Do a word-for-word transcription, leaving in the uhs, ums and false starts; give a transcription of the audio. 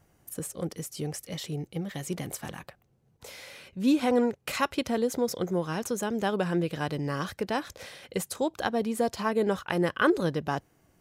und ist jüngst erschienen im Residenzverlag. Wie hängen Kapitalismus und Moral zusammen? Darüber haben wir gerade nachgedacht. Es tobt aber dieser Tage noch eine andere Debatte